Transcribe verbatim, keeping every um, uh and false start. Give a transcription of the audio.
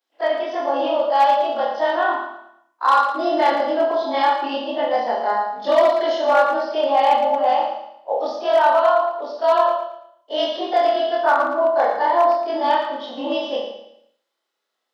तरीके से वही होता है कि बच्चा ना अपनी मेमोरी में कुछ नया फील नहीं करना चाहता, जो उसके शुरुआत में उसके है वो है, और उसके अलावा उसका एक ही तरीके का काम वो करता है, उसके नया कुछ भी नहीं सीखता।